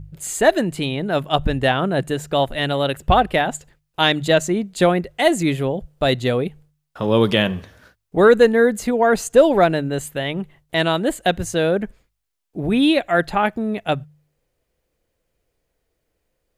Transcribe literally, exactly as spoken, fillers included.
seventeen of Up and Down, a Disc Golf Analytics podcast. I'm Jesse, joined as usual by Joey. Hello again. We're the nerds who are still running this thing, and on this episode, we are talking about